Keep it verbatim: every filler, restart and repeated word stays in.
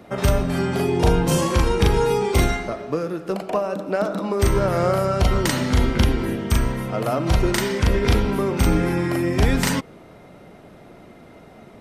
Tak bertempat nak mengadu, alam keliling membisu.